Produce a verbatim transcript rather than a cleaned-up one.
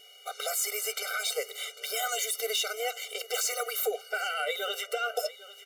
On a placé les éclairages L E D, bien ajusté les charnières et percé là où il faut. Ah, et le résultat?